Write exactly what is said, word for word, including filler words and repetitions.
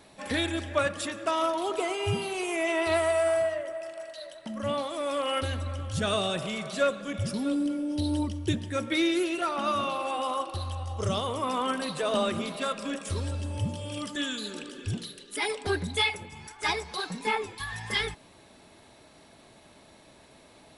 फिर पछताओगे प्राण चाही जब छूट कबीरा, प्राण जाही जब छूट। चल उठ चल, चल उठ चल, चल।